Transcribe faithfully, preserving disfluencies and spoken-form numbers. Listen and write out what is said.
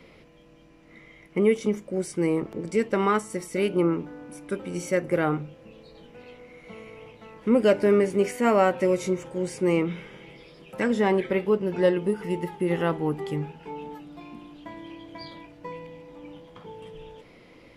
Они очень вкусные. Где-то массой в среднем сто пятьдесят грамм. Мы готовим из них салаты очень вкусные. Также они пригодны для любых видов переработки.